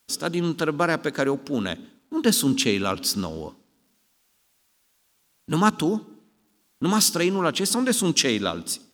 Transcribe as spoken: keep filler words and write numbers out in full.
Asta din întrebarea pe care o pune. Unde sunt ceilalți nouă? Numai tu? Numai străinul acesta? Unde sunt ceilalți?